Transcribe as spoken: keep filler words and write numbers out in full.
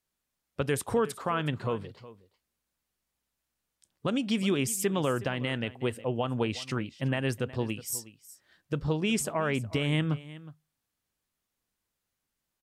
But there's courts, crime, and COVID. Let me give you a similar dynamic with a one-way street, and that is the police. The police are a damn